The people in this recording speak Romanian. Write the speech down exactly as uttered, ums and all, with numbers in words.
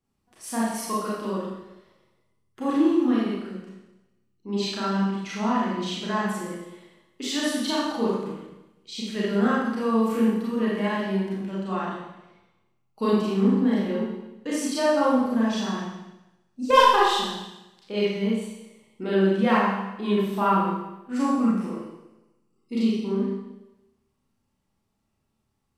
satisfăcător, pornind mai decât. Mișca picioarele și brațele, își răsucea corpul și fredona câte o frântură de aer întâmplătoare. Continuând mereu, îți zicea ca o încurajare: ia așa! E, vezi, melodia infamă, jocul bun, ritmul